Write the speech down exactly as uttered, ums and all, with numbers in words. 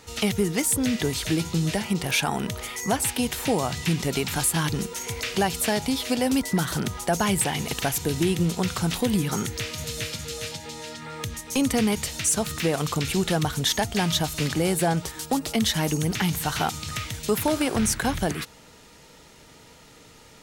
Er will Wissen durchblicken, dahinterschauen. Was geht vor hinter den Fassaden? Gleichzeitig will er mitmachen, dabei sein, etwas bewegen und kontrollieren. Internet, Software und Computer machen Stadtlandschaften gläsern und Entscheidungen einfacher. Bevor wir uns körperlich